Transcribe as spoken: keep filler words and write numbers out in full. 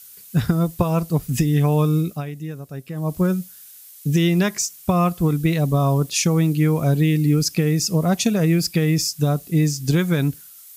part of the whole idea that I came up with. The next part will be about showing you a real use case, or actually a use case that is driven